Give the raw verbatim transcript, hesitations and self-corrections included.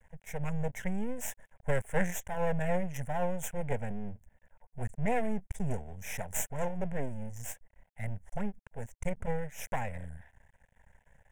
It's among the trees where first our marriage vows were given. With merry peals shall swell the breeze, and point with taper spire.